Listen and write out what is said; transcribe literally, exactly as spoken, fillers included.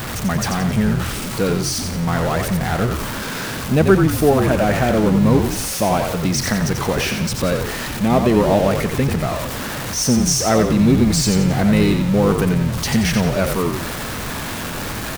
my time here? Does my life matter? Never before had I had a remote thought of these kinds of questions, but now they were all I could think about. Since I would be moving soon, I made more of an intentional effort